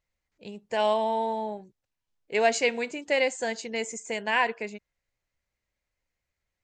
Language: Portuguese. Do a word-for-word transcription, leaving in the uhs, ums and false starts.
Então, eu achei muito interessante nesse cenário que a gente